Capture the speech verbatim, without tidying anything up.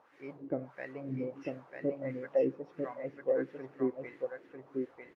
It compelling names and advertises for advertisers free pay.